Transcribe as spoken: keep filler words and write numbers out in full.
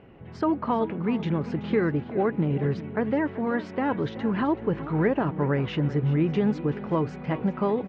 So-called regional security coordinators are therefore established to help with grid operations in regions with close technical